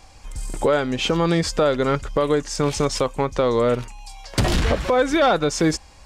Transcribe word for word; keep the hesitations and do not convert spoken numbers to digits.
Ué, me chama no Instagram que paga oitocentos nessa conta agora. Rapaziada, vocês